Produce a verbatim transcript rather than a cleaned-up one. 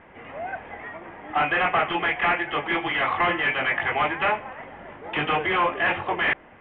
αν δεν απαντούμε κάτι το οποίο που για χρόνια ήταν εκκρεμότητα και το οποίο εύχομαι